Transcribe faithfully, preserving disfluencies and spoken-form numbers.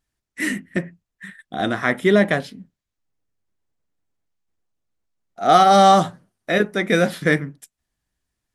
انا حكي لك عشان اه انت كده فهمت.